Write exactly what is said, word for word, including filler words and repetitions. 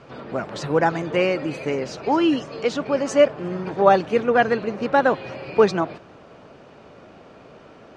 Bueno, pues seguramente dices, uy, ¿eso puede ser cualquier lugar del Principado? Pues no.